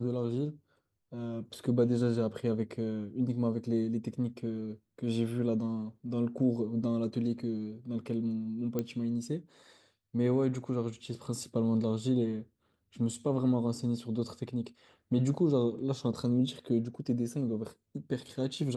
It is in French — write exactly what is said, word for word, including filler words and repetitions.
de la ville. Euh, parce que bah, déjà, j'ai appris avec, euh, uniquement avec les, les techniques euh, que j'ai vues là dans, dans le cours, ou dans l'atelier que, dans lequel mon, mon pote il m'a initié. Mais ouais, du coup, genre, j'utilise principalement de l'argile et je me suis pas vraiment renseigné sur d'autres techniques. Mais du coup, genre, là, je suis en train de me dire que du coup, tes dessins, ils doivent être hyper créatifs.